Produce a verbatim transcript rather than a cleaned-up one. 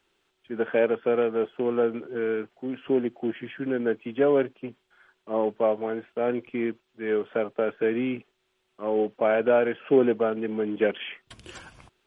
چې د خیر سره د سوله سولې کوششونه نتیجه ورکړي او په افغانستان کې د یو سرتاسري او پایدار سولې باندې منجر شي.